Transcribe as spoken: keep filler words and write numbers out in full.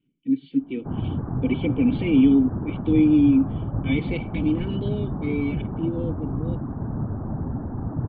en ese sentido. Por ejemplo, no sé, yo estoy a veces caminando, eh, activo por voz